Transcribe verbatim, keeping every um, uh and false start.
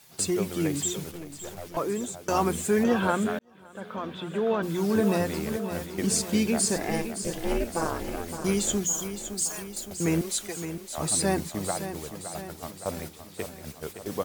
tilgivelse og ønskede om at følge ham, der kom til jorden julenat i skikkelse af et barn, Jesus, menneske og sand.